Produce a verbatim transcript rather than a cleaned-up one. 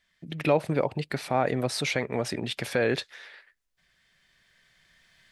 laufen wir auch nicht Gefahr, ihm was zu schenken, was ihm nicht gefällt.